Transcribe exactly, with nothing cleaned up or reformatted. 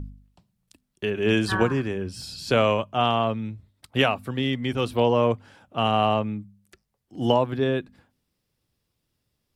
It is uh, what it is. So, um, yeah, for me, Mythos Volo, um, loved it.